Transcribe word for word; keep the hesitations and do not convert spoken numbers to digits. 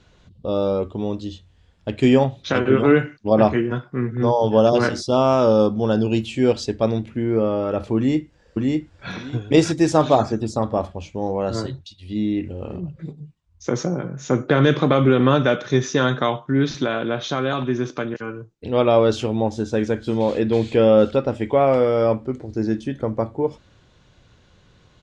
euh, comment on dit? Accueillant, accueillant. Chaleureux, Voilà. accueillant. Mhm. Non, voilà, c'est Ouais. ça. Euh, bon, la nourriture, c'est pas non plus euh, la folie. folie. Mais c'était sympa, c'était sympa, franchement. Voilà, c'est Ouais. une petite ville. euh, Ça, ça, ça te permet probablement d'apprécier encore plus la, la chaleur des Espagnols. Voilà, ouais, sûrement, c'est ça exactement. Et donc, euh, toi, t'as fait quoi euh, un peu pour tes études comme parcours?